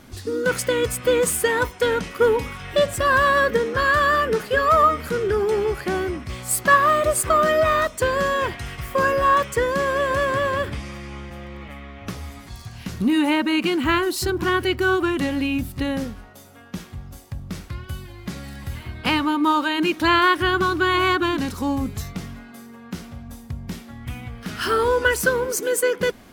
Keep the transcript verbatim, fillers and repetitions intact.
Nog steeds dezelfde kroeg, iets ouder maar nog jong genoeg. En Spijders voor later, voor later. Nu heb ik een huis en praat ik over de liefde. En we mogen niet klagen, want we hebben het goed. Oh, maar soms mis ik de